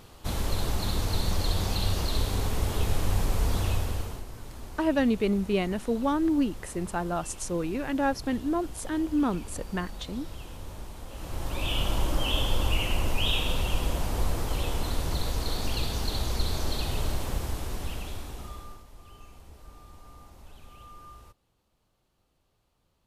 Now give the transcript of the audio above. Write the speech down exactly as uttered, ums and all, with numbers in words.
I have only been in Vienna for one week since I last saw you, and I have spent months and months at Matching.